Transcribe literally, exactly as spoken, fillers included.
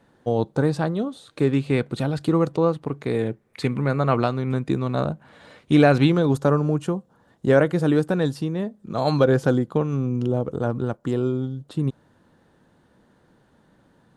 o tres años que dije, pues ya las quiero ver todas porque siempre me andan hablando y no entiendo nada. Y las vi, me gustaron mucho. Y ahora que salió esta en el cine, no, hombre, salí con la, la, la piel chinita.